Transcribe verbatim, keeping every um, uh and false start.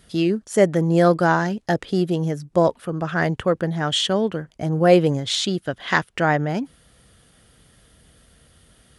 "You," said the Nilgai, upheaving his bulk from behind Torpenhow's shoulder and waving a sheaf of half-dry mango.